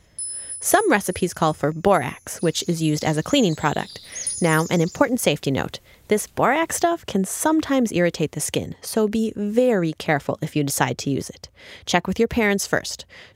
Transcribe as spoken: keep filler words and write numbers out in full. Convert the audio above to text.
Some recipes call for borax, which is used as a cleaning product. Now, an important safety note. This borax stuff can sometimes irritate the skin, so be very careful if you decide to use it. Check with your parents first.